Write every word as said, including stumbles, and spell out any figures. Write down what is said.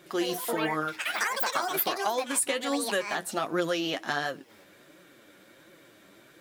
for, uh, for all of the schedules, that that's not really uh,